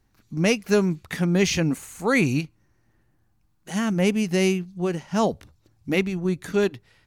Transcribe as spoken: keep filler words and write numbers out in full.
make them commission free, yeah, maybe they would help. Maybe we could